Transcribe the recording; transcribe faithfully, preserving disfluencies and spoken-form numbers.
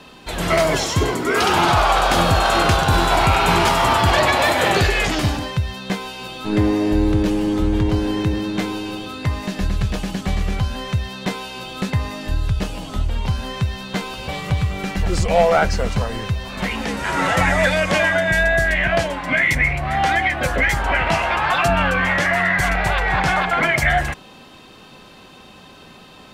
This is all access right here. Good, baby! Oh, baby! Look at the big fella!